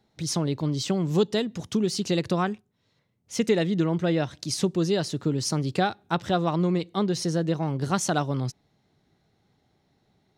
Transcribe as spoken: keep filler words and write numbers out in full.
remplissant les conditions, vaut-elle pour tout le cycle électoral ? C'était l'avis de l'employeur qui s'opposait à ce que le syndicat, après avoir nommé un de ses adhérents grâce à la renonce,